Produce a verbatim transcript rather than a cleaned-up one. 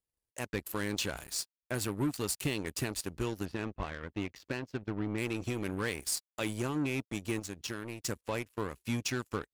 Epic franchise. As a ruthless king attempts to build his empire at the expense of the remaining human race, a young ape begins a journey to fight for a future for